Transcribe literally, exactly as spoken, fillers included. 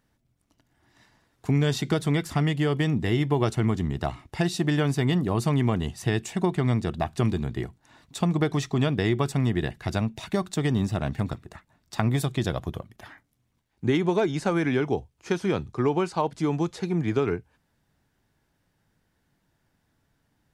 국내 시가총액 삼 위 기업인 네이버가 젊어집니다. 팔십일 년생인 여성 임원이 새해 최고 경영자로 낙점됐는데요. 천구백구십구 년 네이버 창립 이래 가장 파격적인 인사라는 평가입니다. 장규석 기자가 보도합니다. 네이버가 이사회를 열고 최수연 글로벌 사업지원부 책임 리더를